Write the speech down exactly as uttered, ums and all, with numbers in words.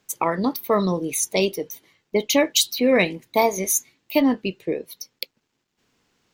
are not formally stated, the Church-Turing thesis cannot be proved.